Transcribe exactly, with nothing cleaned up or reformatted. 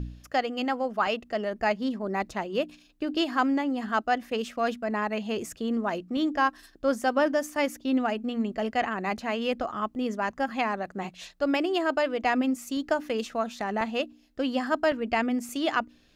करेंगे ना वो वाइट कलर का ही होना चाहिए, क्योंकि हम ना यहाँ पर फेस वॉश बना रहे हैं स्किन वाइटनिंग का, तो ज़बरदस्त सा स्किन वाइटनिंग निकल कर आना चाहिए, तो आपने इस बात का ख्याल रखना है। तो मैंने यहाँ पर विटामिन सी का फेस वॉश डाला है, तो यहाँ पर विटामिन सी आप